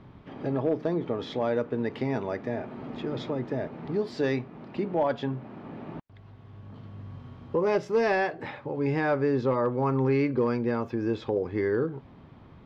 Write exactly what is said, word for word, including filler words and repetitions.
and the whole thing's going to slide up in the can like that, just like that. You'll see. Keep watching. Well, that's that. What we have is our one lead going down through this hole here.